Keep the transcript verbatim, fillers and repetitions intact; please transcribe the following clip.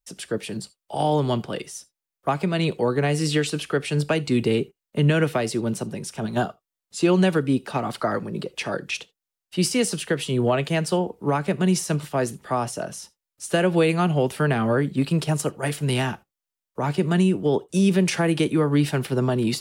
subscriptions all in one place. Rocket Money organizes your subscriptions by due date and notifies you when something's coming up, so you'll never be caught off guard when you get charged. If you see a subscription you want to cancel, Rocket Money simplifies the process. Instead of waiting on hold for an hour, you can cancel it right from the app. Rocket Money will even try to get you a refund for the money you